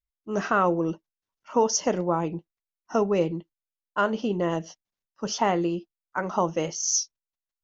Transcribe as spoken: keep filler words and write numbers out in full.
nghawl, Rhoshirwaun, Hywyn, Anhunedd, Pwllheli, Anghofus.